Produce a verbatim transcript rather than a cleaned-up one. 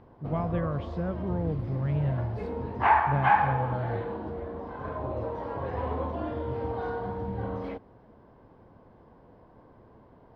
while there are several brands that are